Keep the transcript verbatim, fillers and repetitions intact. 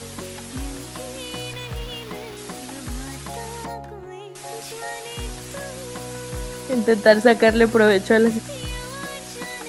Intentar sacarle provecho a la situación.